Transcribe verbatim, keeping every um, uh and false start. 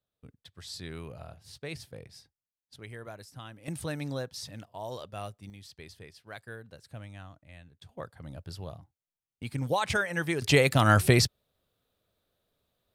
to pursue uh, Space Face. So we hear about his time in Flaming Lips and all about the new Space Face record that's coming out and a tour coming up as well. You can watch our interview with Jake on our Facebook.